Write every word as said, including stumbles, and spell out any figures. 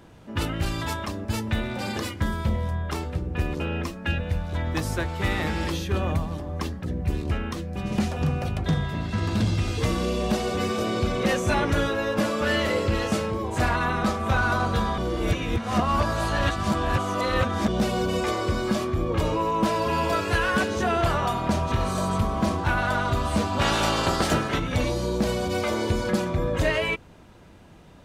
This I can be sure. Yes, I'm running away this time, found a heap of such that's it. Oh, I'm not sure just I'm supposed to be. Take